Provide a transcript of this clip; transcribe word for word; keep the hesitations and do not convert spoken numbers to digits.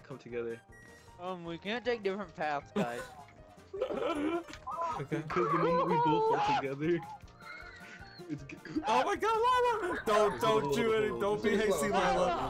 come together. Um, we can't take different paths, guys. Okay. Because the moment we both fall together, it's. Oh my God, Lila! Don't, don't do it. Don't be hasty, Lila.